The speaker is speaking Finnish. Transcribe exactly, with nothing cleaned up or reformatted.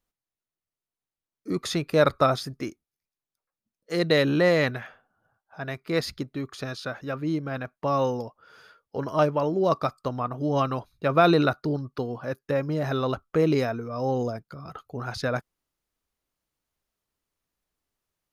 yksinkertaisesti edelleen hänen keskityksensä ja viimeinen pallo on aivan luokattoman huono, ja välillä tuntuu, ettei miehellä ole peliälyä ollenkaan, kun hän siellä